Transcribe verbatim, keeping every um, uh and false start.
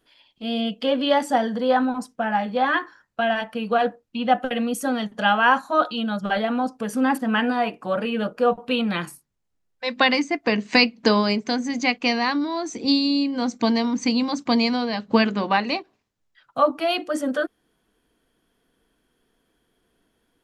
Eh, ¿qué día saldríamos para allá para que igual pida permiso en el trabajo y nos vayamos pues una semana de corrido? ¿Qué opinas? Me parece perfecto. Entonces ya quedamos y nos ponemos, seguimos poniendo de acuerdo, ¿vale? Ok, pues entonces